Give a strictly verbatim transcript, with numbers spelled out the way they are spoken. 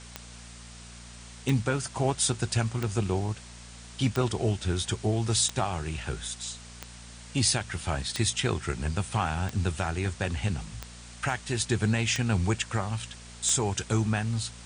In both courts of the temple of the Lord, he built altars to all the starry hosts. He sacrificed his children in the fire in the valley of Ben Hinnom, practiced divination and witchcraft, sought omens,